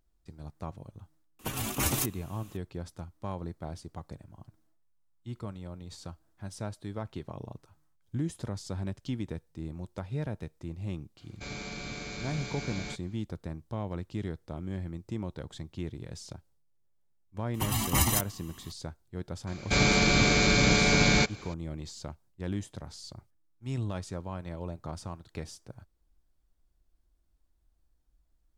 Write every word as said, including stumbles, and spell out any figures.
tavoilla. Pisidian Antiokiasta Paavali pääsi pakenemaan. Ikonionissa hän säästyi väkivallalta. Lystrassa hänet kivitettiin, mutta herätettiin henkiin. Näihin kokemuksiin viitaten Paavali kirjoittaa myöhemmin Timoteuksen kirjeessä: vainoissa ja kärsimyksissä, joita sain osallistua Ikonionissa ja Lystrassa. Millaisia vaineja olenkaan saanut kestää?